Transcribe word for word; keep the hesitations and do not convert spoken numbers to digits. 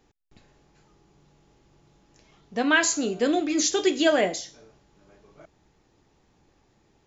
домашний да ну блин что ты делаешь